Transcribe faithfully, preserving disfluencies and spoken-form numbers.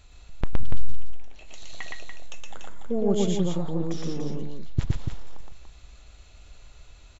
Очень плохой Джой.